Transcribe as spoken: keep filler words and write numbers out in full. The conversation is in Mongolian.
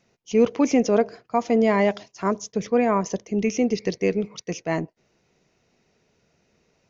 Ливерпулийн зураг, кофений аяга, цамц, түлхүүрийн оосор тэмдэглэлийн дэвтэр дээр нь хүртэл байна.